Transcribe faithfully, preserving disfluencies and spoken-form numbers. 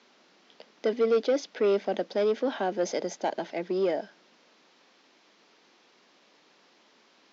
The villagers pray for the plentiful harvest at the start of every year.